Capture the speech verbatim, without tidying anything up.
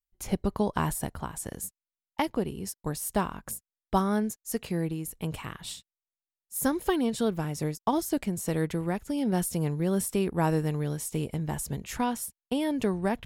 typical asset classes: equities or stocks, bonds, securities, and cash. Some financial advisors also consider directly investing in real estate rather than real estate investment trusts and direct